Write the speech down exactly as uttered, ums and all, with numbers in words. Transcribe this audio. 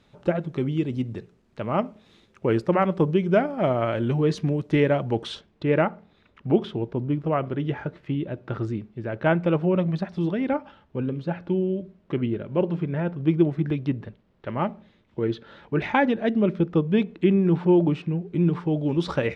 بتاعته كبيرة جدا. تمام كويس. طبعا التطبيق ده آه اللي هو اسمه تيرا بوكس. تيرا بوكس هو التطبيق طبعا بيريحك في التخزين اذا كان تلفونك مساحته صغيرة ولا مساحته كبيرة، برضو في النهاية التطبيق ده مفيد لك جدا. تمام كويس. والحاجة الأجمل في التطبيق إنه فوقه شنو؟ إنه فوقه نسخة